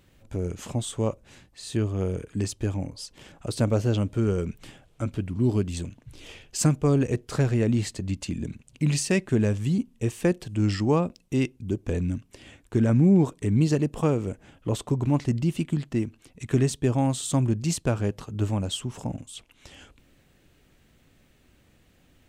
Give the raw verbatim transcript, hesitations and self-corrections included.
euh, François sur euh, l'espérance. Alors, c'est un passage un peu, euh, un peu douloureux, disons. Saint Paul est très réaliste, dit-il. Il sait que la vie est faite de joie et de peine, que l'amour est mis à l'épreuve lorsqu'augmentent les difficultés et que l'espérance semble disparaître devant la souffrance.